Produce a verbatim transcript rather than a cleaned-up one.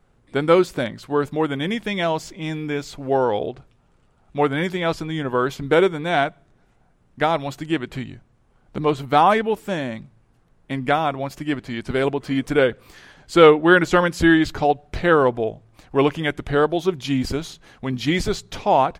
than those things, worth more than anything else in this world, more than anything else in the universe, and better than that, God wants to give it to you. The most valuable thing, and God wants to give it to you. It's available to you today. So we're in a sermon series called Parable. We're looking at the parables of Jesus. When Jesus taught,